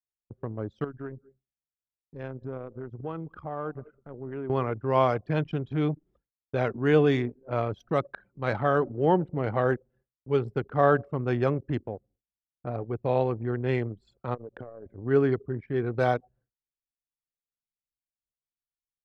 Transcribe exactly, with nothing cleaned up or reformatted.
from my surgery. And uh, there's one card I really want to draw attention to that really uh, struck my heart, warmed my heart, was the card from the young people uh, with all of your names on the card. Really appreciated that.